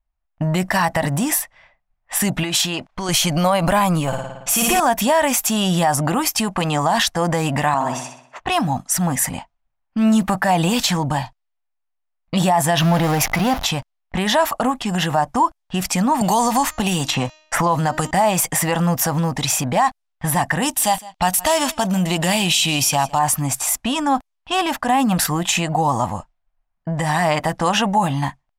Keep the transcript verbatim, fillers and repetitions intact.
Бекатор Дис, сыплющий площадной бранью, сипел от ярости, и я с грустью поняла, что доигралась. В прямом смысле. Не покалечил бы. Я зажмурилась крепче, прижав руки к животу и втянув голову в плечи, словно пытаясь свернуться внутрь себя, закрыться, подставив под надвигающуюся опасность спину или, в крайнем случае, голову. Да, это тоже больно.